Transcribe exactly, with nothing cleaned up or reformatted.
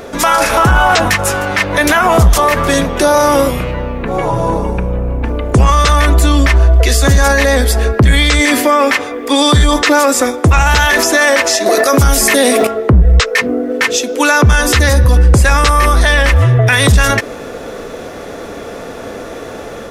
My heart, and now I open door. One, two, kiss on your lips. Three, four, pull you closer. Five, six, she wake up my stick. She pull out my stick. Seven, eight, I ain't tryna.